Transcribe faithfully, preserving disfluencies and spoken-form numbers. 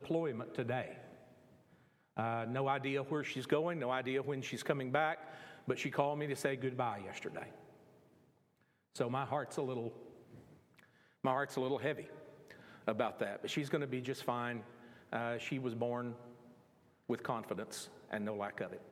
deployment today. Uh, no idea where she's going, no idea when she's coming back, but she called me to say goodbye yesterday. So my heart's a little, my heart's a little heavy about that. But she's going to be just fine. Uh, she was born with confidence and no lack of it.